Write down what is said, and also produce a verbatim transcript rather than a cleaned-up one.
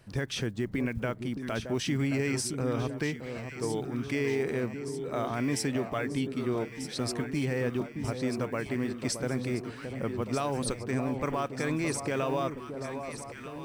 अध्यक्ष जेपी नड्डा की ताजपोशी हुई है इस हफ्ते, तो उनके आने से जो पार्टी की जो संस्कृति है या जो भारतीय जनता पार्टी में किस तरह के बदलाव हो सकते हैं उन पर बात करेंगे। इसके अलावा